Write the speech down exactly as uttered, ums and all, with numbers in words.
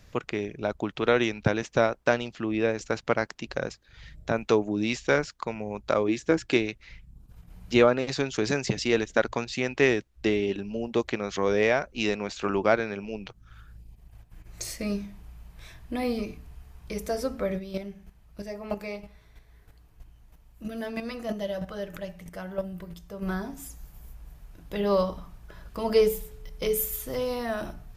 porque la cultura oriental está tan influida de estas prácticas, tanto budistas como taoístas, que llevan eso en su esencia, sí, el estar consciente de- del mundo que nos rodea y de nuestro lugar en el mundo. Sí. No, y está súper bien. O sea, como que, bueno, a mí me encantaría poder practicarlo un poquito más, pero como que es, es, eh,